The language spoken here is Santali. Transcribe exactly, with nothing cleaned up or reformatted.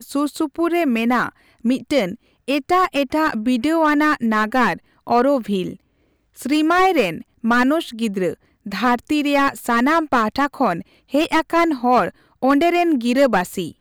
ᱥᱩᱨᱥᱩᱯᱩᱨ ᱨᱮ ᱢᱮᱱᱟᱜ ᱢᱤᱫᱴᱟᱝ ᱮᱴᱟᱜ ᱮᱴᱟᱜ ᱵᱤᱰᱟᱹᱣ ᱟᱱᱟᱜ ᱱᱟᱜᱟᱨ ᱚᱨᱳᱵᱷᱤᱞ, ᱥᱨᱤᱢᱟᱭ ᱨᱮᱱ ᱢᱟᱱᱚᱥ ᱜᱤᱫᱽᱨᱟᱹ, ᱫᱷᱟᱹᱨᱛᱤ ᱨᱮᱭᱟᱜ ᱥᱟᱱᱟᱢ ᱯᱟᱦᱴᱟ ᱠᱷᱚᱱ ᱦᱮᱡ ᱟᱠᱟᱱ ᱦᱚᱲ ᱚᱸᱰᱮ ᱨᱮᱱ ᱜᱤᱨᱟᱹᱵᱟᱹᱥᱤ ᱾